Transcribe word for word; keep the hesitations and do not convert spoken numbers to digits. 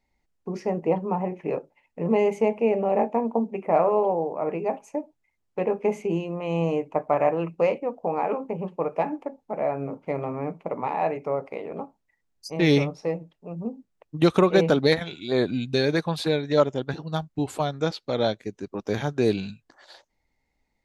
tú sentías más el frío. Él me decía que no era tan complicado abrigarse, pero que sí me tapara el cuello con algo que es importante para no- que no me enfermara y todo aquello, ¿no? Sí, Entonces, ujú, yo creo que eh, tal vez le- debes de considerar llevar tal vez unas bufandas para que te protejas del,